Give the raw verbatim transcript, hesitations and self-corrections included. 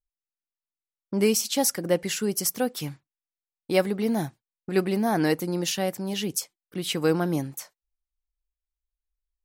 Да и сейчас, когда пишу эти строки, я влюблена. Влюблена, но это не мешает мне жить. Ключевой момент.